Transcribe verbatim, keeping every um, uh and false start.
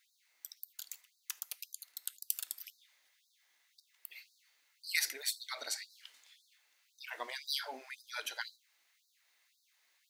Y escribes tu contraseña. Te recomiendo un mínimo de ocho caracteres.